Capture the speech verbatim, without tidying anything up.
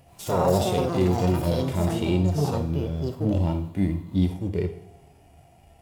Så årsag, det er jo den øh, karantæne, som øh, Wuhan-byen i Hubei